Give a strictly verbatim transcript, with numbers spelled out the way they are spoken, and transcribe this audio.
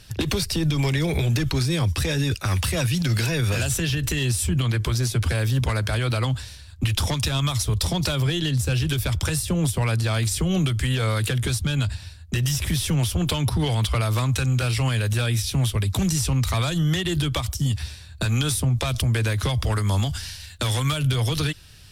Les postiers de Mauléon ont déposé un préavis, un préavis de grève. La C G T et Sud ont déposé ce préavis pour la période allant du trente et un mars au trente avril. Il s'agit de faire pression sur la direction. Depuis euh, quelques semaines, des discussions sont en cours entre la vingtaine d'agents et la direction sur les conditions de travail, mais les deux parties ne sont pas tombées d'accord pour le moment. Romuald Rodriguez.